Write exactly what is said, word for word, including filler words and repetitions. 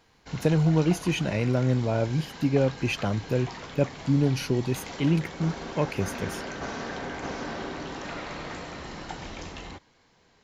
Mit seinen humoristischen Einlagen war er wichtiger Bestandteil der Bühnenshow des Ellington Orchesters.